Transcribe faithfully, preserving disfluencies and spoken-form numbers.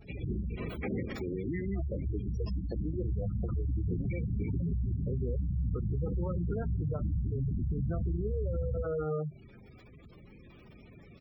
Parce que ça pourrait me plaire, c'est bien payé.